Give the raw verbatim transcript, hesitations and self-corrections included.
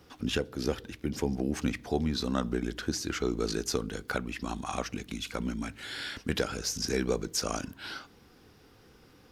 Und ich habe gesagt, ich bin vom Beruf nicht Promi, sondern belletristischer Übersetzer und der kann mich mal am Arsch lecken. Ich kann mir mein Mittagessen selber bezahlen.